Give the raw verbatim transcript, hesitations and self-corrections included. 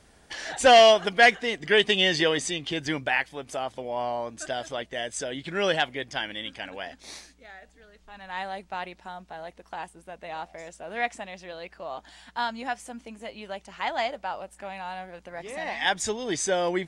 So the big thing, the great thing is you always see kids doing backflips off the wall and stuff like that. So you can really have a good time in any kind of way. Yeah, it's really fun, and I like Body Pump. I like the classes that they offer. So the Rec Center is really cool. Um, you have some things that you'd like to highlight about what's going on over at the Rec yeah, Center? Yeah, absolutely. So we've